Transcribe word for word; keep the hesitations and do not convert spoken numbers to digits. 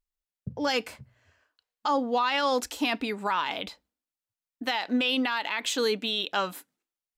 like a wild, campy ride that may not actually be of